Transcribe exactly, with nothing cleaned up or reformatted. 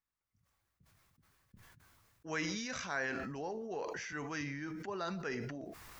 韦伊海罗沃是位于波兰北部